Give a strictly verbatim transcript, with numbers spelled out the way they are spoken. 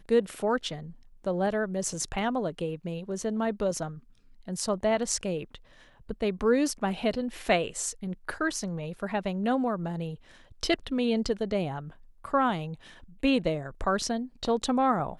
good fortune. The letter Missus Pamela gave me was in my bosom, and so that escaped. But they bruised my head and face, and cursing me for having no more money, tipped me into the dam, crying, "Be there, parson, till tomorrow."